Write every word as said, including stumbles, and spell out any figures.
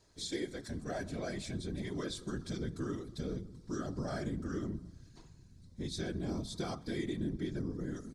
received the congratulations, and he whispered to the groom, to the bride and groom, he said, now stop dating and be the